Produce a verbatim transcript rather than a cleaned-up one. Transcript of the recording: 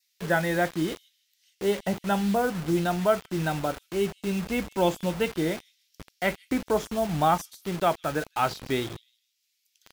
জানিয়ে রাখি, এই এক নাম্বার, দুই নাম্বার, তিন নাম্বার এই তিনটি প্রশ্ন থেকে একটি প্রশ্ন মাস্ট কিন্তু আপনাদের আসবেই।